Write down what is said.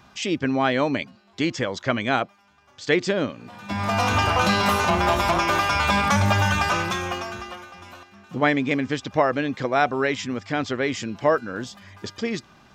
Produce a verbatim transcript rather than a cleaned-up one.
Sheep in Wyoming. Details coming up. Stay tuned. The Wyoming Game and Fish Department, in collaboration with conservation partners, is pleased